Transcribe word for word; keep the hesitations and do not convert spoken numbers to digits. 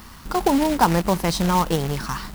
ก็คุณพุ่งกับไม่โปรเฟชชั่นอลเองนี่ค่ะ